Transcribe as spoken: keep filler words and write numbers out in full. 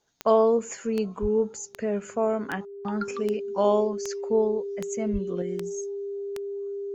All three groups perform at monthly all-school assemblies.